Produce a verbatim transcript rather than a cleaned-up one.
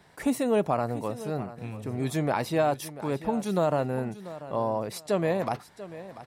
쾌승을 바라는 쾌승을 것은 바라는 좀 요즘에 아시아 축구의 평준화라는 어, 시점에 맞